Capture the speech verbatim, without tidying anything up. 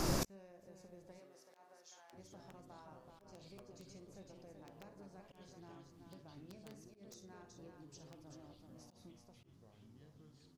Czy sobie zdajemy sprawę, że jest to choroba, chociaż wieku dziecięcego, to jednak bardzo zakaźna, bywa niebezpieczna, jedni przechodzą ją w stosunku